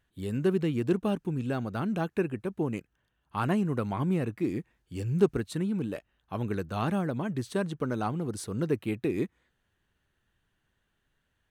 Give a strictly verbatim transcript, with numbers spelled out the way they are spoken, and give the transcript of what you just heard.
எந்தவித எதிர்பார்ப்பும் இல்லாம தான் டாக்டர்கிட்ட போனேன், ஆனா என்னோட மாமியாருக்கு எந்த பிரச்சனையும் இல்ல, அவங்கள தாராளமா டிஸ்சார்ஜ் பண்ணலாம்னு அவரு சொன்னத கேட்டு